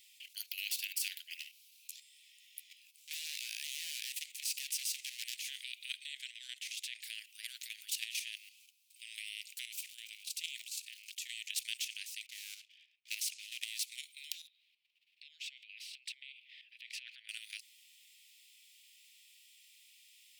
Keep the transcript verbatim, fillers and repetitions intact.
Boston and Sacramento. Well, uh, yeah, I think this gets us into an, intro, uh, an even more interesting kind of broader conversation when we go through those teams. And the two you just mentioned, I think, are possibilities more, more, more so Boston to me. I think Sacramento has